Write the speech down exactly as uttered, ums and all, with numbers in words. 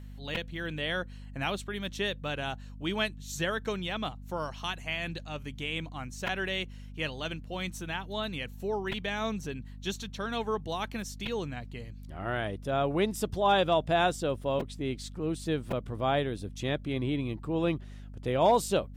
layup here and there, and that was pretty much it. But uh, we went Zarek Onyema for our hot hand of the game on Saturday. He had eleven points in that one. He had four rebounds and just a turnover, a block, and a steal in that game. All right. Uh, Wind Supply of El Paso, folks, the exclusive uh, providers of Champion Heating and Cooling, but they also